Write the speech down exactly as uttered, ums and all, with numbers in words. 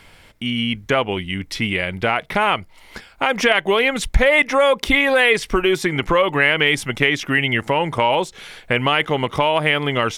E W T N dot com. I'm Jack Williams. Pedro Quiles producing the program. Ace McKay screening your phone calls. And Michael McCall handling our